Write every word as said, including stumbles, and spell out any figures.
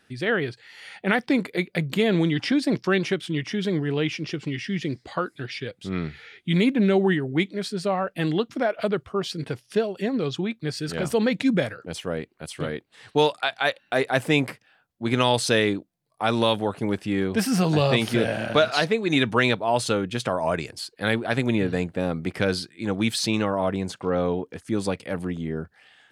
these areas. And I think, again, when you're choosing friendships and you're choosing relationships and you're choosing partnerships, mm. you need to know where your weaknesses are and look for that other person to fill in those weaknesses because yeah. they'll make you better. That's right. That's right. Yeah. Well, I, I, I think we can all say, I love working with you. This is a love Thank you. But I think we need to bring up also just our audience. And I, I think we need to thank them because, you know, we've seen our audience grow. It feels like every year.